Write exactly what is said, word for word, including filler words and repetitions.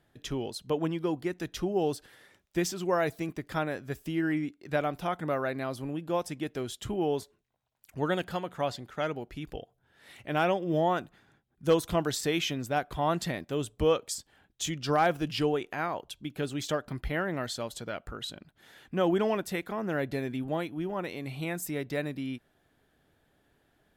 tools. But when you go get the tools, this is where I think the kind of the theory that I'm talking about right now is when we go out to get those tools, we're going to come across incredible people. And I don't want those conversations, that content, those books to drive the joy out because we start comparing ourselves to that person. No, we don't want to take on their identity. We want to enhance the identity